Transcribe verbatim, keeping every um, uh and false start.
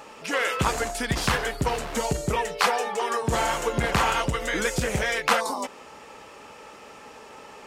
Yeah, hop into the Chevy, four door, blow drone, wanna ride with me, ride with me, let your head down.